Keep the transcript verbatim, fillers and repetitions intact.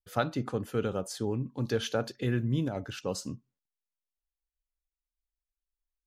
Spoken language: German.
Fanti-Konföderation und der Stadt Elmina geschlossen.